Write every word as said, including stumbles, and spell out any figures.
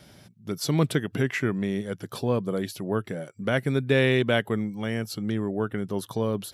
that someone took a picture of me at the club that I used to work at. Back in the day, back when Lance and me were working at those clubs,